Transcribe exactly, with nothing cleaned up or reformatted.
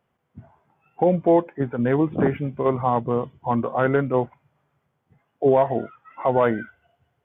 Home port is the naval station Pearl Harbor on the island of Oahu, Hawaii.